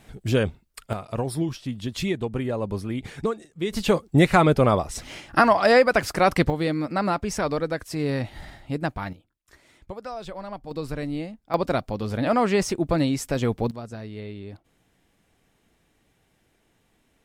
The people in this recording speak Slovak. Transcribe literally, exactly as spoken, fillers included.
že rozlúštiť, že či je dobrý alebo zlý. No viete čo, necháme to na vás. Áno, a ja iba tak v skrátke poviem, nám napísala do redakcie jedna pani. Povedala, že ona má podozrenie, alebo teda podozrenie, ona už je si úplne istá, že ju podvádza jej